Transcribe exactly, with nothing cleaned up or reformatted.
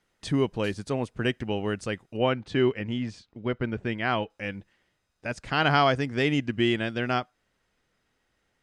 Tua plays, it's almost predictable where it's like one, two, and he's whipping the thing out. And that's kind of how I think they need to be. And they're not